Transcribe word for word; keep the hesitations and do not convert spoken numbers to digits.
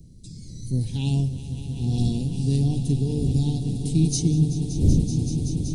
for how uh, they ought to go about teaching